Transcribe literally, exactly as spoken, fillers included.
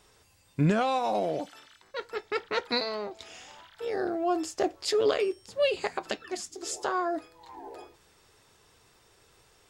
No! You're one step too late. We have the crystal star.